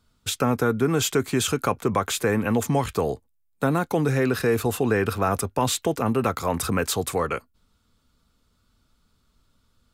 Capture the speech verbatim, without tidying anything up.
bestaat uit dunne stukjes gekapte baksteen en of mortel. Daarna kon de hele gevel volledig waterpas tot aan de dakrand gemetseld worden.